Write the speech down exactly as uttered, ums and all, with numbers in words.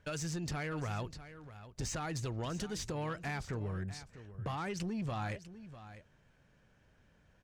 does his entire route, decides to run to the store afterwards, buys Levi